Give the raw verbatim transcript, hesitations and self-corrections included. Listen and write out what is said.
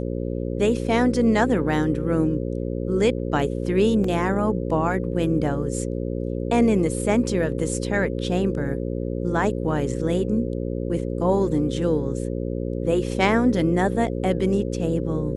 They found another round room, lit by three narrow barred windows, and in the center of this turret chamber, likewise laden with gold and jewels, they found another ebony table.